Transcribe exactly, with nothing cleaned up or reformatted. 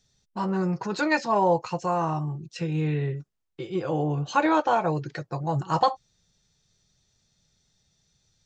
나는 그중에서 가장 제일 이- 어, 화려하다라고 느꼈던 건 아바타